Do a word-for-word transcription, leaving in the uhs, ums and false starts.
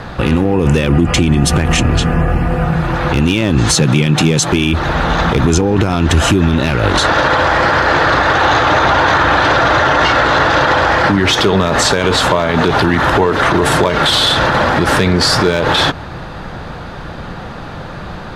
in all of their routine inspections. In the end, said the N T S B, it was all down to human errors. We are still not satisfied that the report reflects the things that